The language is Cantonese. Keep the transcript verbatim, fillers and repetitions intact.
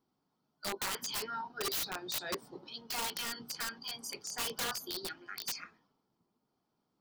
老闆請我去上水富興街間餐廳食西多士飲奶茶